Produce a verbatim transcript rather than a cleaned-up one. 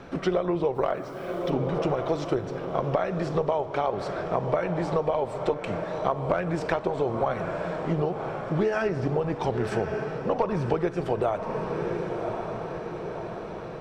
two trailer loads of rice to give to my constituents. I'm buying this number of cows. I'm buying this number of turkey. I'm buying these cartons of wine. You know, where is the money coming from? Nobody's budgeting for that.